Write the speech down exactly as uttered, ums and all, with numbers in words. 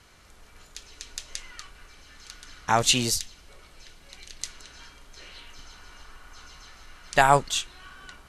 Ouchies. Ouch.